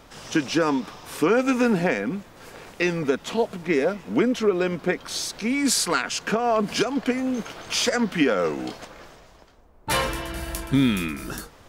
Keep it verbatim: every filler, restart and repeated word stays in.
to jump further than him in the Top Gear Winter Olympics ski slash car jumping champion. Hmm.